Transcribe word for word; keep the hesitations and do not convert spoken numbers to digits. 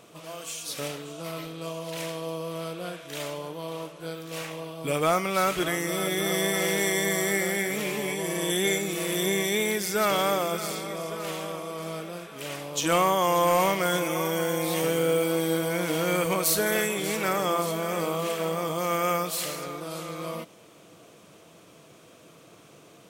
صلى الله عليك يا عبد الله لبم لبریز از جام حسین است